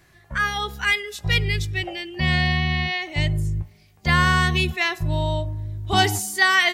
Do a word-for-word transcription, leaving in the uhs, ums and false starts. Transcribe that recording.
Auf einem Spinnen, Spinnennetz, da rief er froh, Hussa,